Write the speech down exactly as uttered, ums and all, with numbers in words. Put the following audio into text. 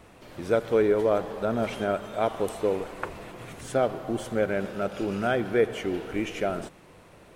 I zato je ova današnja apostol sav usmeren na tu najveću hrišćansku